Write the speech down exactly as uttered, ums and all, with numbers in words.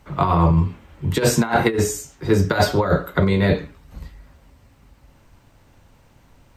um, just not his his best work. I mean, it